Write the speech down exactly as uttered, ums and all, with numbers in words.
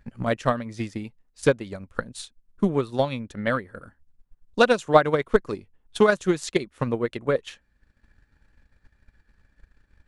"My charming Zizi," said the young prince, who was longing to marry her, "let us ride away quickly, so as to escape from the wicked witch."